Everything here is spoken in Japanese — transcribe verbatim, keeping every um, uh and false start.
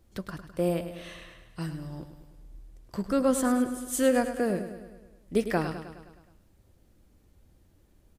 とかってあの国語、算数学、理科